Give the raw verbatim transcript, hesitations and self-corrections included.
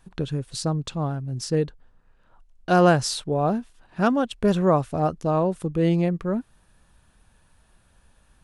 looked at her for some time, and said, "Alas, wife, how much better off art thou for being emperor?"